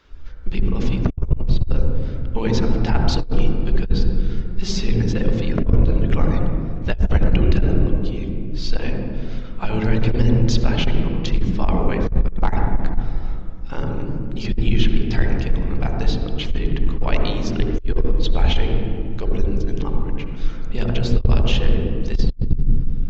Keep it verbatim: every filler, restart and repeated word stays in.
People offer you funds, but always have tabs on you, because as soon as they offer you a fund and decline, their friend will telelock you. So I would recommend splashing not too far away from the bank. Um, you can usually tank it on about this much food quite easily if you're splashing goblins in Lumbridge. Yeah, I just thought I'd show this